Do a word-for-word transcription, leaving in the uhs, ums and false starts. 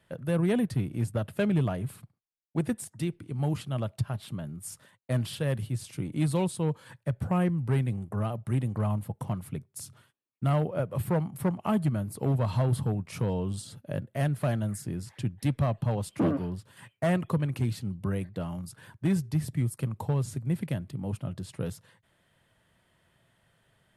The reality is that family life, with its deep emotional attachments and shared history, is also a prime breeding, gra- breeding ground for conflicts. Now, uh, from, from arguments over household chores and, and finances to deeper power struggles and communication breakdowns, these disputes can cause significant emotional distress